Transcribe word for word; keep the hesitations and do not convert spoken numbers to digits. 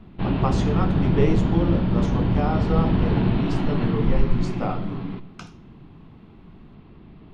Appassionato di baseball, la sua casa era in vista dello Yankee Stadium.